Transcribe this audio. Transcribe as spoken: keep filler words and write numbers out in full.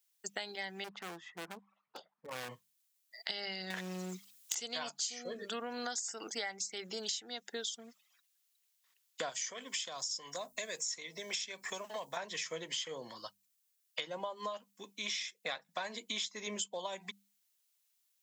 Sizden gelmeye çalışıyorum. Hmm. Ee, senin ya için şöyle, durum nasıl? Yani sevdiğin işi mi yapıyorsun? Ya şöyle bir şey aslında. Evet, sevdiğim işi yapıyorum ama bence şöyle bir şey olmalı. Elemanlar bu iş, yani bence iş dediğimiz olay bir